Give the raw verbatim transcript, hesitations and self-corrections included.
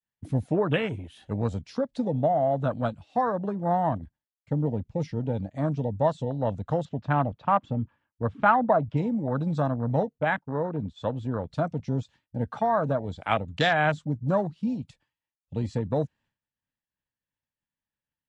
for four days. It was a trip to the mall that went horribly wrong. Kimberly Pushard and Angela Bussell of the coastal town of Topsham were found by game wardens on a remote back road in sub-zero temperatures in a car that was out of gas with no heat. Police say both